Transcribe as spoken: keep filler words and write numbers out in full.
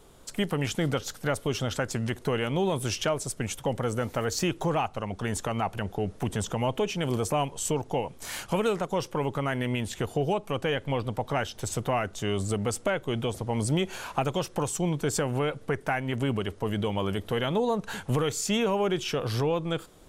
Помічник держсекретаря Сполучених Штатів Вікторія Нуланд зустрічалася з помічником президента Росії, куратором українського напрямку у путінському оточенні Владиславом Сурковим. Говорили також про виконання Мінських угод, про те, як можна покращити ситуацію з безпекою, доступом ЗМІ, а також просунутися в питанні виборів, повідомила Вікторія Нуланд. В Росії говорять, що жодних